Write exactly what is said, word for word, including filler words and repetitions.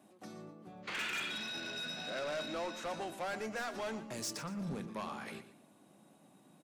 They'll have no trouble finding that one. As time went by,